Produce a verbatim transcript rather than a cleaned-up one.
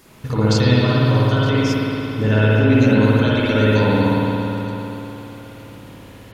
comerciales más importantes de la República Democrática del Congo.